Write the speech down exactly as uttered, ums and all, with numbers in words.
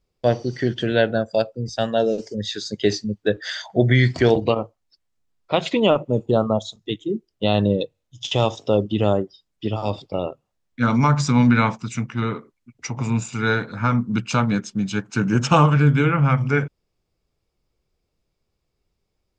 Farklı kültürlerden, farklı insanlarla tanışırsın kesinlikle. O büyük yolda. Kaç gün yapmayı planlarsın peki? Yani iki hafta, bir ay, bir hafta. Ya maksimum bir hafta, çünkü çok uzun süre hem bütçem yetmeyecektir diye tahmin ediyorum, hem de